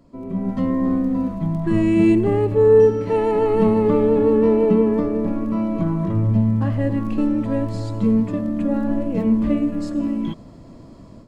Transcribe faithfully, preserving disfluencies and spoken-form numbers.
They never cared. I had a king dressed in drip dry and paisley.